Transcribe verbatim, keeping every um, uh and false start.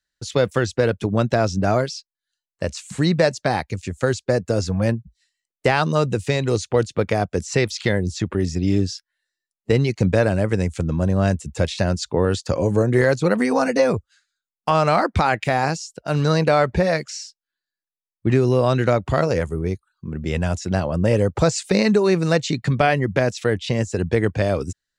That's why I first bet up to one thousand dollars. That's free bets back if your first bet doesn't win. Download the FanDuel Sportsbook app. It's safe, secure, and super easy to use. Then you can bet on everything from the money line to touchdown scores to over-under yards, whatever you want to do. On our podcast, on Million Dollar Picks, we do a little underdog parlay every week. I'm going to be announcing that one later. Plus, FanDuel even lets you combine your bets for a chance at a bigger payout with